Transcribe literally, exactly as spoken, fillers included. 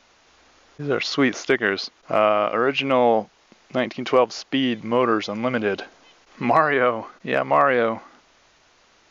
These are sweet stickers. Uh, original nineteen twelve Speed Motors Unlimited. Mario. Yeah, Mario.